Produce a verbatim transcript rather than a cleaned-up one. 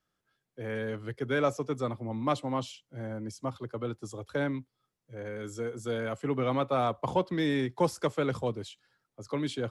וכדי לעשות את זה, אנחנו ממש ממש נשמח לקבל את עזרתכם. זה, זה אפילו ברמת הפחות מכוס קפה לחודש. אז כל מי שיכול...